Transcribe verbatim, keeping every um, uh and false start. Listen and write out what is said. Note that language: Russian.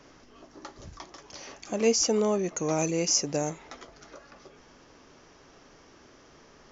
олеся новикова олеся да